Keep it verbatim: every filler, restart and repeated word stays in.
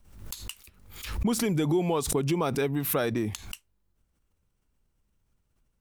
Muslims dey go mosque for Jumat every Friday.